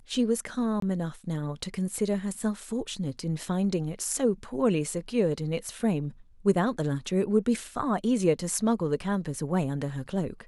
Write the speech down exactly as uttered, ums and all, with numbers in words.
She was calm enough now to consider herself fortunate in finding it so poorly secured in its frame. Without the latter, it would be far easier to smuggle the campers away under her cloak.